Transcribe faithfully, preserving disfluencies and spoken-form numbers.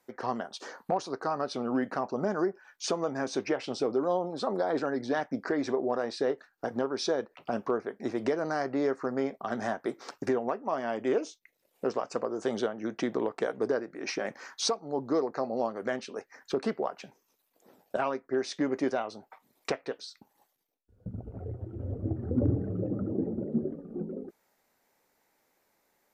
comments. Most of the comments I'm going to read complimentary. Some of them have suggestions of their own. Some guys aren't exactly crazy about what I say. I've never said I'm perfect. If you get an idea from me, I'm happy. If you don't like my ideas, there's lots of other things on YouTube to look at, but that'd be a shame. Something good will come along eventually. So keep watching. Alec Pierce, Scuba two thousand. Tech Tips.